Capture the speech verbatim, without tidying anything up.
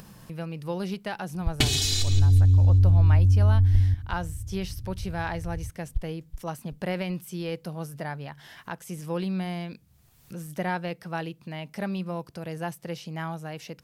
Veľmi dôležitá a znova závisí od nás, ako od toho majiteľa a tiež spočíva aj z hľadiska z tej vlastne prevencie toho zdravia. Ak si zvolíme zdravé, kvalitné krmivo, ktoré zastreší naozaj všetko